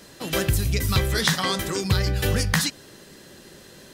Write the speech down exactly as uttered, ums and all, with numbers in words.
What to get my fresh on through my rich